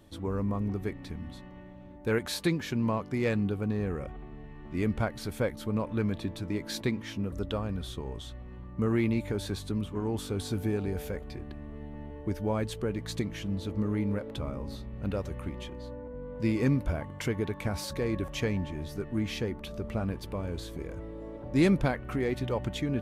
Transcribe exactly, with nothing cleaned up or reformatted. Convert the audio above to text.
were among the victims. Their extinction marked the end of an era. The impact's effects were not limited to the extinction of the dinosaurs. Marine ecosystems were also severely affected, with widespread extinctions of marine reptiles and other creatures. The impact triggered a cascade of changes that reshaped the planet's biosphere. The impact created opportunities